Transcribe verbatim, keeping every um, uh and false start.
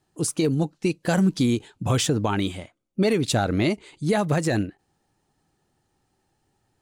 उसके मुक्ति कर्म की भविष्यवाणी है। मेरे विचार में यह भजन